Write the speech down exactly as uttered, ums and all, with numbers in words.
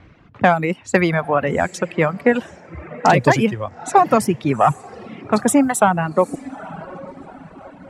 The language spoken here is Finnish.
Joo, niin se viime vuoden jaksokin on kyllä aika... Se on tosi kiva. Se on tosi kiva, koska sinne saadaan doku...